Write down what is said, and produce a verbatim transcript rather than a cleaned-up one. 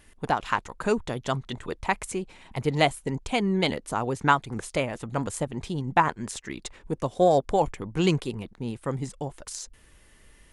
Without hat or coat, I jumped into a taxi, and in less than ten minutes I was mounting the stairs of number seventeen Banton Street, with the hall porter blinking at me from his office.